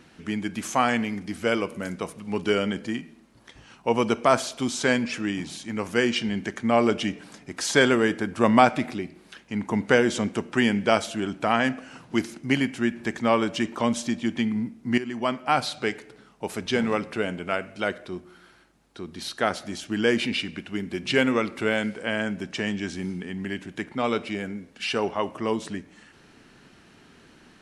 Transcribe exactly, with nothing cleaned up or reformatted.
been the defining development of modernity. Over the past two centuries, innovation in technology accelerated dramatically in comparison to pre-industrial time, with military technology constituting merely one aspect of a general trend. And I'd like to, to discuss this relationship between the general trend and the changes in, in military technology and show how closely